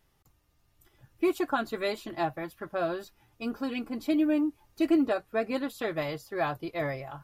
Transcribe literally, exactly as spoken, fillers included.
Future conservation efforts proposed including continuing to conduct regular surveys throughout the area.